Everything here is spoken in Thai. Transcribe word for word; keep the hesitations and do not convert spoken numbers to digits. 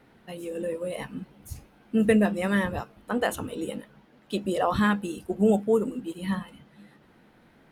ไปเยอะเลยเว้ยแอมมึงเป็นแบบเนี้ยมาแบบตั้งแต่สมัยเรียนอะกี่ปีแล้วห้าปีกูเพิ่งมาพูดกับมึงปีที่ห้าเนี่ย